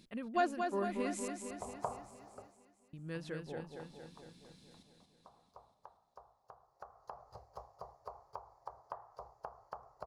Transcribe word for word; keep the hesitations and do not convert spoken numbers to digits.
And it wasn't for his miserable.